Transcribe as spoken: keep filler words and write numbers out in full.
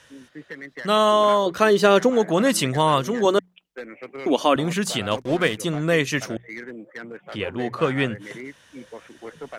那看一下中国国内情况啊，中国呢五号零时起呢，湖北境内是处铁路客运